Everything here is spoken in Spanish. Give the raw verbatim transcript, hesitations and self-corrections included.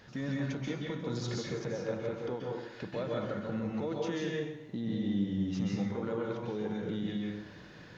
tienes mucho tiempo, entonces creo que estaría perfecto que puedas rentar como un coche y sin ningún problema les poder ir